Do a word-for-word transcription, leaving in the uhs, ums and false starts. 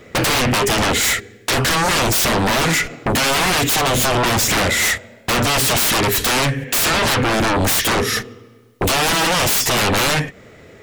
kaybedilir. Akıllı insanlar doğru için üzülmezler. Hadis-i şerifte şöyle buyurulmuştur: doğruyu isteyene